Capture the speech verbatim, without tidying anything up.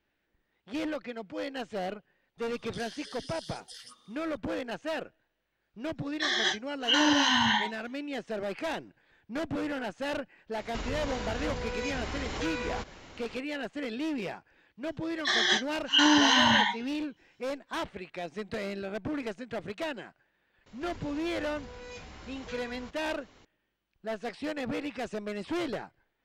Y es lo que no pueden hacer desde que Francisco es Papa. No lo pueden hacer. No pudieron continuar la guerra en Armenia y Azerbaiyán. No pudieron hacer la cantidad de bombardeos que querían hacer en Siria, que querían hacer en Libia. No pudieron continuar la guerra civil en África, en la República Centroafricana. No pudieron incrementar las acciones bélicas en Venezuela.